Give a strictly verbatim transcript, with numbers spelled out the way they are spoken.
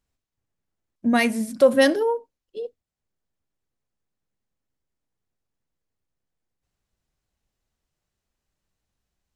Mas tô vendo. e-